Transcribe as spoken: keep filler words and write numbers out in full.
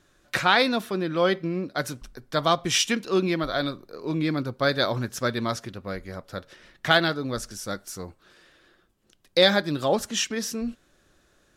keiner von den Leuten, also da war bestimmt irgendjemand, einer, irgendjemand dabei, der auch eine zweite Maske dabei gehabt hat. Keiner hat irgendwas gesagt, so. Er hat ihn rausgeschmissen